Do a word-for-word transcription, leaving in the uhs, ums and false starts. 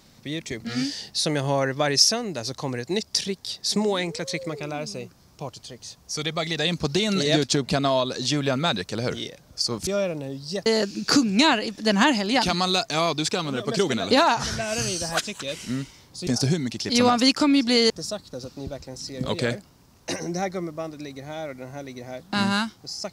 på YouTube. Mm. Som jag har varje söndag, så kommer det ett nytt trick. Små enkla trick man kan lära sig. Partytricks. Så det är bara att glida in på din yep. YouTube-kanal Julian Magic, eller hur? Yeah. Så jag är den här jätte... eh, kungar den här helgen. Kan man ja, du ska använda det på krogen, eller? Ja. Jag ska lära dig det här tricket. Mm. Så finns det hur mycket klipp som Johan, vi kommer ju bli... Lite sakta så att ni verkligen ser hur okay. jag gör. Det här gummibandet ligger här och den här ligger här. Uh-huh.